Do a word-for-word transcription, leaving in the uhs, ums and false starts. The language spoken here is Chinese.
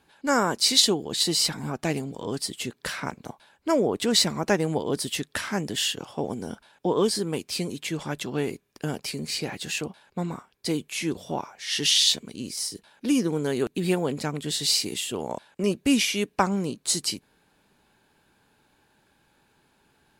那其实我是想要带领我儿子去看哦。那我就想要带领我儿子去看的时候呢，我儿子每听一句话就会呃停下来就说，妈妈，这句话是什么意思？例如呢，有一篇文章就是写说，你必须帮你自己